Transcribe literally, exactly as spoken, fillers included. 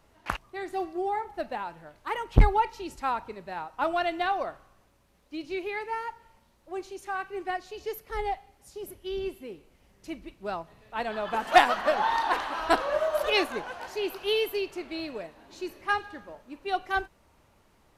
There's a warmth about her. I don't care what she's talking about. I want to know her. Did you hear that? When she's talking about, she's just kind of, she's easy to be, well, I don't know about that. Excuse me. She's easy to be with. She's comfortable. You feel comfortable.